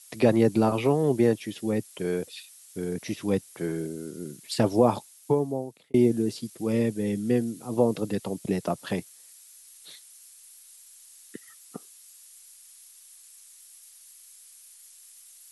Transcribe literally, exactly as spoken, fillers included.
gagner de l'argent ou bien tu souhaites, euh, euh, tu souhaites euh, savoir comment créer le site web et même à vendre des templates après.